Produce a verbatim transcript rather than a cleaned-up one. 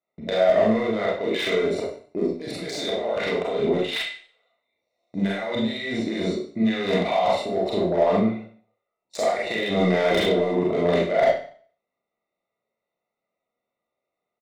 Now, I'm really not quite sure. It's, it's basically a partial plate, which nowadays is nearly impossible to run. So I can't even imagine what it would have been like back